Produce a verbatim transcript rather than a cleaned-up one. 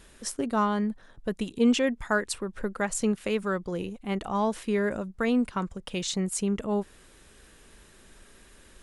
mostly gone, but the injured parts were progressing favorably, and all fear of brain complications seemed over.